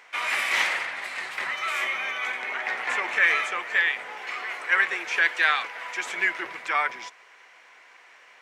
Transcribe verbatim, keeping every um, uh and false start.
It's okay, it's okay. Everything checked out. Just a new group of Dodgers.